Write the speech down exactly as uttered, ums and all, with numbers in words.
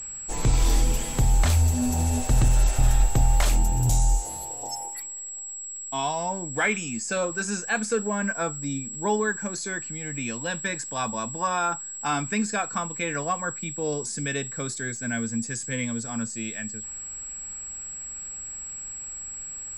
Alrighty, so this is episode one of the Roller Coaster Community Olympics, blah, blah, blah. Um, things got complicated. A lot more people submitted coasters than I was anticipating. I was honestly anticipating.